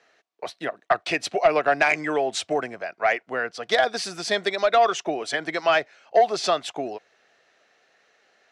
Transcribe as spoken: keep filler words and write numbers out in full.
you know, our kids, like our nine-year-old sporting event, right? Where it's like, yeah, this is the same thing at my daughter's school, the same thing at my oldest son's school.